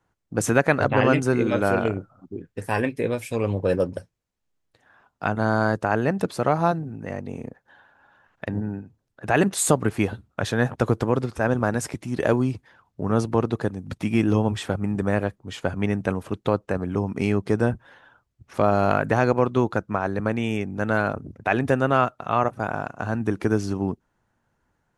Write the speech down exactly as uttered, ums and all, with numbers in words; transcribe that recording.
بس ده كان قبل ما اتعلمت ايه بقى انزل. في شغل اتعلمت ايه بقى في شغل الموبايلات ده؟ انا اتعلمت بصراحة إن- يعني ان اتعلمت الصبر فيها، عشان انت كنت برضو بتتعامل مع ناس كتير قوي، وناس برضو كانت بتيجي اللي هم مش فاهمين دماغك، مش فاهمين انت المفروض تقعد تعمل لهم ايه وكده. فدي حاجة برضو كانت معلماني ان انا اتعلمت ان انا اعرف أ- اهندل كده الزبون.